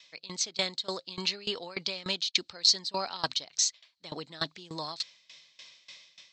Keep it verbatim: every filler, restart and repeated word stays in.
for incidental injury or damage to persons or objects that would not be lawful